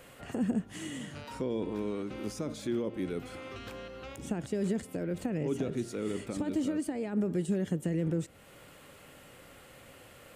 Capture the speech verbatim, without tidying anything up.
ხო, სახში ვაპირებ. სახში ოჯახის წევრებთან ერთად. ოჯახის წევრებთან ერთად. სხვათა შორის აი ამბობენ ჩვენ ხა ძალიან ბევრს